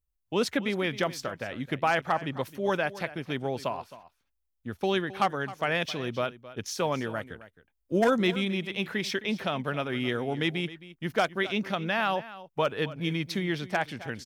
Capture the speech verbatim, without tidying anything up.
Well, this could be a way to jumpstart that. You could buy a property before that technically rolls off. You're fully recovered financially, but it's still on your record. Or maybe you need to increase your income for another year, or maybe you've got great income now, but it, you need two years of tax returns